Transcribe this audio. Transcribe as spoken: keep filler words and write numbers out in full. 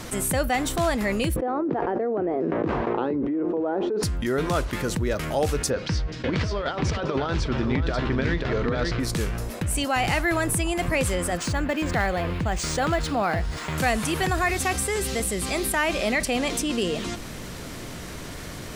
is so vengeful in her new film, The Other Woman. Eyeing beautiful lashes? You're in luck because we have all the tips. We color outside the lines for the new documentary, Go to Rescue's Doom. See why everyone's singing the praises of Somebody's Darling, plus so much more. From deep in the heart of Texas, this is Inside Entertainment T V.